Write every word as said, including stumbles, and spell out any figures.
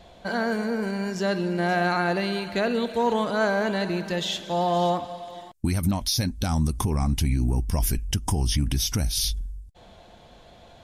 We have not sent down the Quran to you, O Prophet, to cause you distress.